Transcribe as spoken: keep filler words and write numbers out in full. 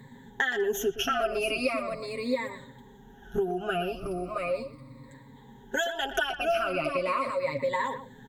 อ่านหนังสือพิมพ์วันนี้หรือยังวันนี้หรือยังรู้ไหมรู้ไหมเรื่องนั้นกลายเป็นข่าวใหญ่ไปแล้วข่าวใหญ่ไปแล้ว